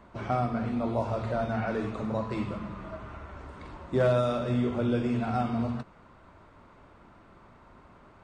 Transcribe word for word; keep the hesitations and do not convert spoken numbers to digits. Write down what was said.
الأرحام إن الله كان عليكم رقيبا يا أيها الذين آمنوا